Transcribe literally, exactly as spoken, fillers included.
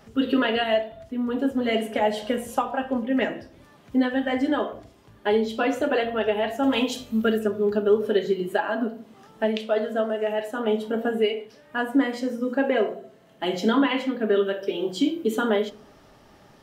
Porque o mega hair tem muitas mulheres que acham que é só pra comprimento. E na verdade não. A gente pode trabalhar com mega hair somente, por exemplo, num cabelo fragilizado, a gente pode usar o mega hair somente pra fazer as mechas do cabelo. A gente não mexe no cabelo da cliente e só mexe